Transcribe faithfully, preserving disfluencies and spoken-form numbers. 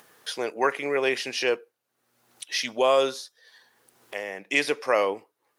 excellent working relationship. She was and is a pro.